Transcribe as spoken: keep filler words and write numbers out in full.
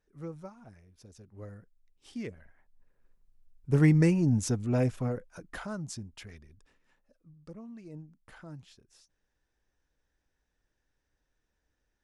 revives, as it were, here. The remains of life are uh, concentrated, but only in consciousness.